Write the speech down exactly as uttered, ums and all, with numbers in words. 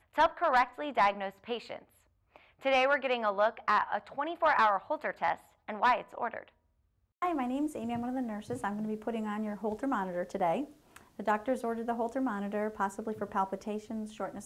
to help correctly diagnose patients. Today we're getting a look at a twenty-four hour Holter test and why it's ordered. Hi, my name is Amy. I'm one of the nurses. I'm going to be putting on your Holter monitor today. The doctor's ordered the Holter monitor possibly for palpitations, shortness